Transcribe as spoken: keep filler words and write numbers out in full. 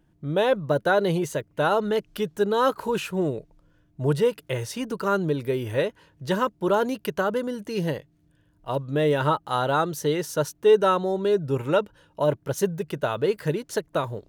मैं बता नहीं सकता मैं कितना खुश हूँ! मुझे एक ऐसी दुकान मिल गई है जहाँ पुरानी किताबें मिलती हैं। अब मैं यहाँ आराम से सस्ते दामों में दुर्लभ और प्रसिद्ध किताबें खरीद सकता हूँ।